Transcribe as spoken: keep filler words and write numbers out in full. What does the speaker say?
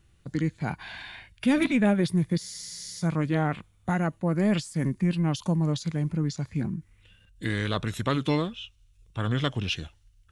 utiliza. ¿Qué habilidades necesitamos desarrollar para poder sentirnos cómodos en la improvisación? Eh, la principal de todas, para mí, es la curiosidad.